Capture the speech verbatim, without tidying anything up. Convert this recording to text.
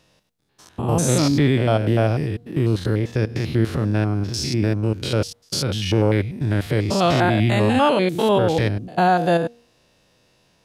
Also, yeah, yeah, it, it was great that here from now and see them with just such joy in their face. Well, and, and now we go uh, the